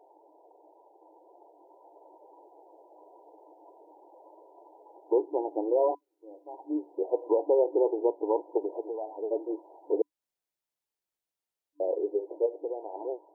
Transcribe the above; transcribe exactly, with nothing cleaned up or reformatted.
بص انا كان ليا صاحبي بيحب وقتها كده بالظبط برضه بيحب بقى الحاجات دي. إذا كان كده معمول